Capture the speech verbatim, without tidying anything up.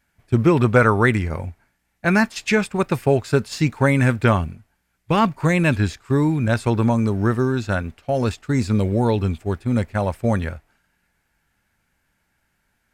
to build a better radio, and that's just what the folks at C. Crane have done. Bob Crane and his crew, nestled among the rivers and tallest trees in the world in Fortuna, California,